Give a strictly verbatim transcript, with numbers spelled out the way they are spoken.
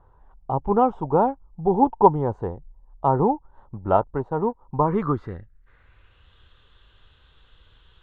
আপোনাৰ ছুগাৰ বহুত কমি আছে আৰু ব্লাড প্ৰেছাৰো বাঢ়ি গৈছে।